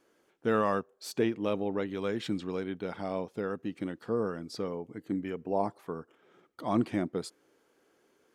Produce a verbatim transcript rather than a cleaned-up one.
There are state level regulations related to how therapy can occur, and so it can be a block for on-campus